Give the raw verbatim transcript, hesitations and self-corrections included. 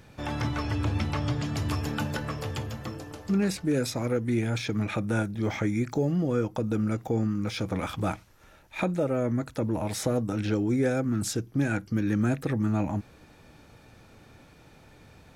من إس بي إس عربي هاشم الحداد يحييكم ويقدم لكم نشرة الأخبار. حذر مكتب الأرصاد الجوية من ستمائة ملم من الأمطار